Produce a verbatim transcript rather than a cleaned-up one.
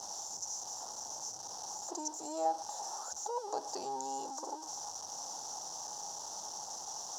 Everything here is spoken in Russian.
привет кто бы ты ни был